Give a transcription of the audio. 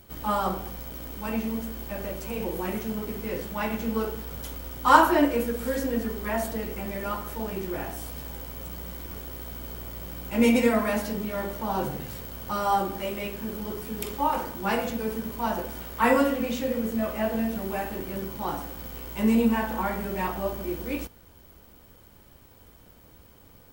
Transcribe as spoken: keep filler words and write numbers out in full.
Um, why did you look at that table? Why did you look at this? Why did you look? Often, if the person is arrested and they're not fully dressed, and maybe they're arrested near a closet, um, they may could look through the closet. Why did you go through the closet? I wanted to be sure there was no evidence or weapon in the closet. And then you have to argue about, well, could we have reached